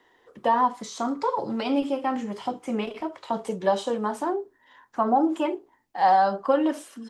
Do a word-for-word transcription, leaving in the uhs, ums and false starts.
ده في الشنطة، وبما انك كده كده مش بتحطي ميك اب، بتحطي بلاشر مثلا، فممكن آه كل ف-